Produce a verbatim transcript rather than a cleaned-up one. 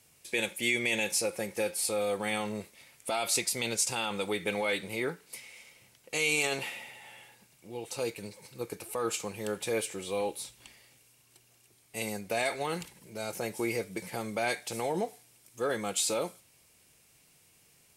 It's been a few minutes. I think that's uh, around five, six minutes time that we've been waiting here. And we'll take and look at the first one here, test results. And that one, I think we have become back to normal. Very much so.